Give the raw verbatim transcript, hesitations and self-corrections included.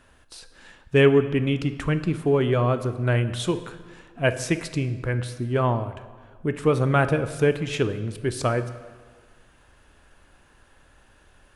There would be nearly twenty-four yards of named sook at sixteen pence the yard, which was a matter of thirty shillings besides